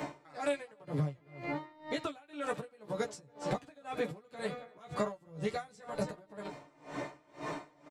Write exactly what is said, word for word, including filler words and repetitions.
अरे नहीं मोटा भाई ये तो लाडीलो रो प्रेमीलो भगत छे भक्त कदापि भूल करे माफ करो अधिकार से માટે તમે